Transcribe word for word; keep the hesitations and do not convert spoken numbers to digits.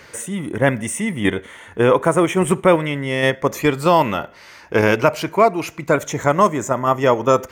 Remdesivir okazały się zupełnie niepotwierdzone. Dla przykładu szpital w Ciechanowie zamawiał